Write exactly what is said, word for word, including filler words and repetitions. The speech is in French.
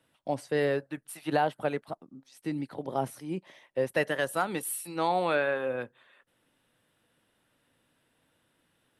On se fait deux petits villages pour aller pre- visiter une microbrasserie. Euh, c'est intéressant, mais sinon, euh,